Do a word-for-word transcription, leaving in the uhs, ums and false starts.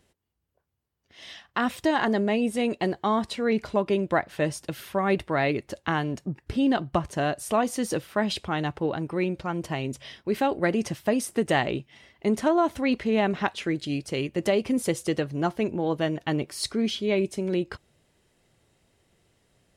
After an amazing and artery-clogging breakfast of fried bread and peanut butter, slices of fresh pineapple and green plantains, we felt ready to face the day. Until our three p.m. hatchery duty, the day consisted of nothing more than an excruciatingly